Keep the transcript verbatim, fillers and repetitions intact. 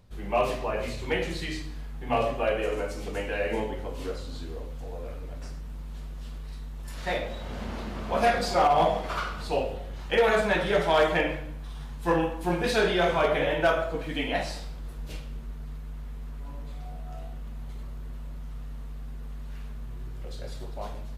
We multiply these two matrices, we multiply the elements in the main diagonal, we compress to zero all other elements. Okay, what happens now? So, anyone has an idea how I can, from, from this idea, how I can end up computing S? What's S look like?